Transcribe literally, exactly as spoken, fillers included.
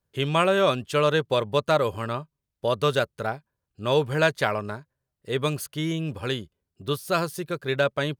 ହିମାଳୟ ଅଞ୍ଚଳରେ ପର୍ବତାରୋହଣ, ପଦଯାତ୍ରା, ନୌଭେଳା ଚାଳନା ଏବଂ ସ୍କିଇଂ ଭଳି ଦୁଃସାହସିକ କ୍ରୀଡା ପାଇଁ